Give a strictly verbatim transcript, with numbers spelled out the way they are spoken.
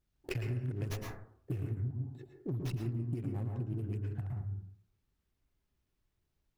Kelly lässt ihren Hut und zieht ihren Mantel wieder weg an.